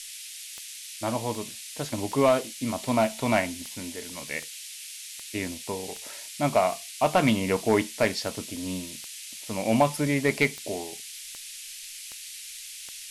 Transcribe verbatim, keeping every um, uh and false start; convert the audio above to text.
なるほどです。確かに僕は今都内、都内に住んでるので、っていうのと、なんか、熱海に旅行行ったりした時に、そのお祭りで結構、